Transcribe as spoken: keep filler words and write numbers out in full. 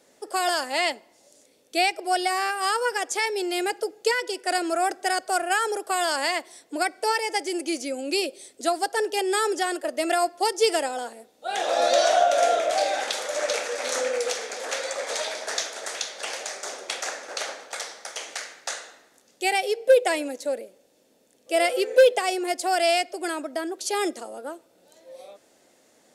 खड़ा है केक बोला आवागा छह महीने में तू क्या की करम मरोड़ तेरा तो राम रुखाड़ा है मगर टोरे तो जिंदगी जीऊंगी जो वतन के नाम जान कर दे मेरा वो फौजी घराड़ा है। कह रहा इब्बी टाइम है छोरे कह रहा इब्बी टाइम है छोरे तुगना बड़ा नुकसान उठावागा।